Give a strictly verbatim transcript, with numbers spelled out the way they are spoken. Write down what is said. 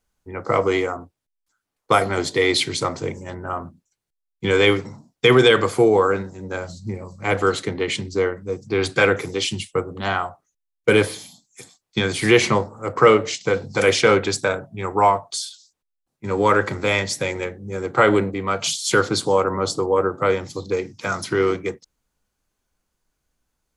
you know, probably um, Black-Nosed Dace or something. And, um, you know, they they were there before in, in the, you know, adverse conditions. There, there's better conditions for them now. But if, if, you know, the traditional approach that that I showed, just that, you know, rocked, you know, water conveyance thing, that, you know, there probably wouldn't be much surface water. Most of the water would probably infiltrate down through and get